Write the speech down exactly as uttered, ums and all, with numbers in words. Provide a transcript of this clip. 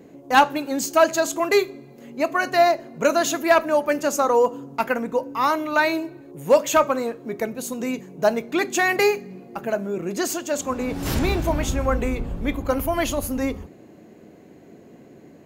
యాప్ని ఇన్స్టాల్ చేసుకోండి. ఎప్పుడైతే బ్రదర్ షఫీ యాప్ని ఓపెన్ చేస్తారో అక్కడ మీకు ఆన్లైన్ వర్క్షాప్ అని మీకు కనిపిస్తుంది. దాన్ని క్లిక్ చేయండి. అక్కడ మీరు రిజిస్టర్ చేసుకోండి, మీ ఇన్ఫర్మేషన్ ఇవ్వండి, మీకు కన్ఫర్మేషన్ వస్తుంది.